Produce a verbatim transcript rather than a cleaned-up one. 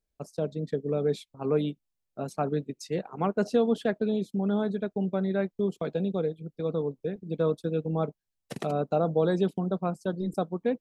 Fast charging, সেগুলো বেশ ভালোই সার্ভিস দিচ্ছে। আমার কাছে অবশ্য একটা জিনিস মনে হয় যেটা কোম্পানিরা একটু শয়তানি করে, সত্যি কথা বলতে, যেটা হচ্ছে যে তোমার আহ, তারা বলে যে ফোনটা ফাস্ট চার্জিং সাপোর্টেড,